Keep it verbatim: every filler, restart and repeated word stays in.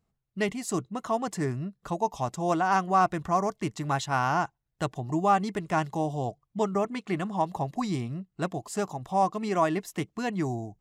ในที่สุดเมื่อเขามาถึงเขาก็ขอโทษและอ้างว่าเป็นเพราะรถติดจึงมาช้าแต่ผมรู้ว่านี่เป็นการโกหกบนรถมีกลิ่นน้ำหอมของผู้หญิงและปกเสื้อของพ่อก็มีรอยลิปสติกเปื้อนอยู่